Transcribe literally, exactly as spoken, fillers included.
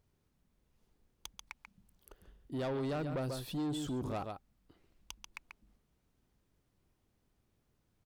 Yau yagbas fin sura.